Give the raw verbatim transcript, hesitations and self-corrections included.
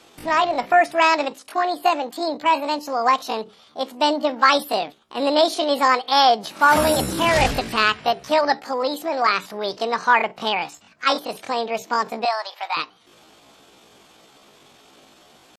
Tonight, in the first round of its twenty seventeen presidential election, it's been divisive, and the nation is on edge following a terrorist attack that killed a policeman last week in the heart of Paris. ISIS claimed responsibility for that.